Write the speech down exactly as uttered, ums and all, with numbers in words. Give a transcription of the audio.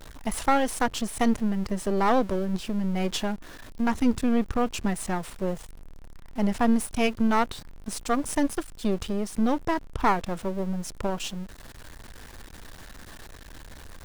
As far as such a sentiment is allowable in human nature, nothing to reproach myself with. And if I mistake not, a strong sense of duty is no bad part of a woman's portion.